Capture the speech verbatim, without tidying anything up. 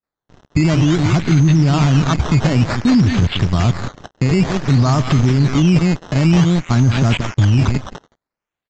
B M W hat in diesem Jahr einen absoluten Extrembeschluss gewagt. Er ist, um wahr zu sehen, in M eine Stadt nicht.